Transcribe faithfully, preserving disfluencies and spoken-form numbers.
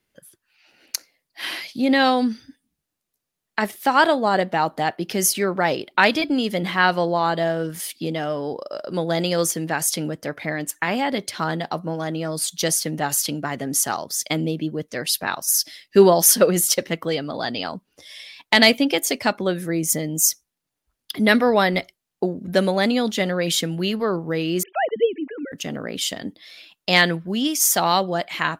You know, I've thought a lot about that because you're right. I didn't even have a lot of, you know, uh, millennials investing with their parents. I had a ton of millennials just investing by themselves and maybe with their spouse, who also is typically a millennial. And I think it's a couple of reasons. Number one, w- the millennial generation, we were raised by the baby boomer generation. And we saw what happened